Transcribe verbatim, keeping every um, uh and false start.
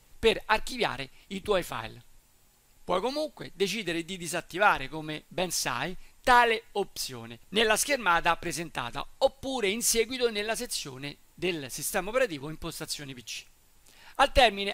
per archiviare i tuoi file. Puoi comunque decidere di disattivare, come ben sai, tale opzione nella schermata presentata oppure in seguito nella sezione del sistema operativo impostazioni P C. Al termine